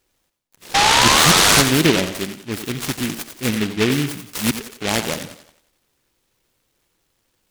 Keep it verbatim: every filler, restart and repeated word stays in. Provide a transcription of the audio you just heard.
The Jeep Tornado engine was introduced in the Range Jeep wagon.